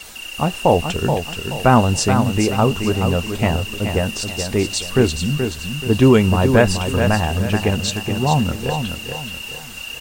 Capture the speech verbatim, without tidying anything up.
I faltered, balancing the outwitting of Kemp against State's prison, the doing my best for Madge against the wrong of it.